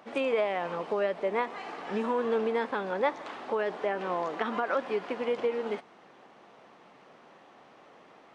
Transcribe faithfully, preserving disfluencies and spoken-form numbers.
ティーであのこうやってね、日本の皆さんがね、こうやってあの頑張ろうって言ってくれてるんです。